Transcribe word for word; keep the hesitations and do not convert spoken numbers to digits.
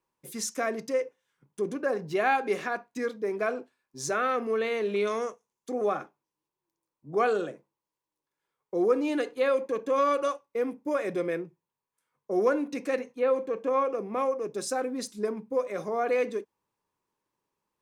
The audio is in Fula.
fiscalité to duɗal jaaɓe hattirde ngal Jean Moulin Lyon trois golle o wonino ƴewtotoɗo impôt et domaine o wonti kadi ƴewtotoɗo mawɗo to service l'impôt e hoorejo